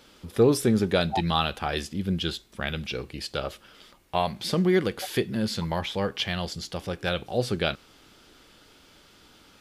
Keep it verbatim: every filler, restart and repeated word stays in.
Those things have gotten demonetized, even just random jokey stuff. Um, some weird like fitness and martial art channels and stuff like that have also gotten